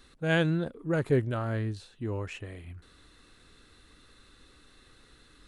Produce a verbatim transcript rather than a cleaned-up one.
Then recognize your shame.